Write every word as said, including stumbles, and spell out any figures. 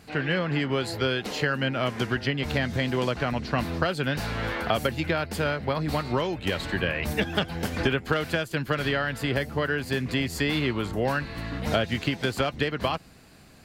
Afternoon, he was the chairman of the Virginia campaign to elect Donald Trump president, uh, but he got, uh, well, he went rogue yesterday. Did a protest in front of the R N C headquarters in D C He was warned, uh, if you keep this up, David Botz.